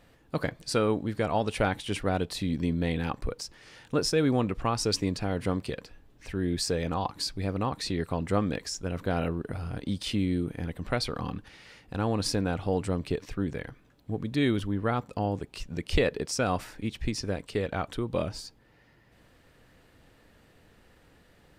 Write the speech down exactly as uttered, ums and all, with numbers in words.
Okay, so we've got all the tracks just routed to the main outputs. Let's say we wanted to process the entire drum kit through, say, an aux. We have an aux here called drum mix that I've got a uh, E Q and a compressor on, and I want to send that whole drum kit through there. What we do is we route all the, the kit itself, each piece of that kit, out to a bus.